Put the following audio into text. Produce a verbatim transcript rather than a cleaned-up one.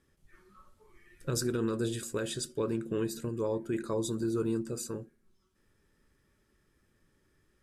As granadas de flecha explodem com um estrondo alto e causam desorientação.